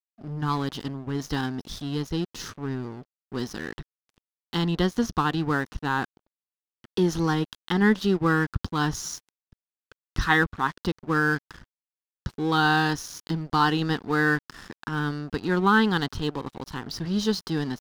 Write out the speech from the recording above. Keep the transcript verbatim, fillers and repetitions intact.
knowledge and wisdom. He is a true wizard. And he does this body work that is like energy work plus chiropractic work plus embodiment work, um, but you're lying on a table the whole time. So he's just doing this